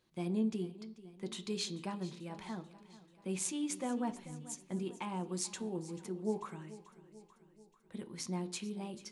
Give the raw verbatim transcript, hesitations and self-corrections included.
Then indeed, the tradition gallantly upheld, they seized their weapons and the air was torn with the war cry. But it was now too late.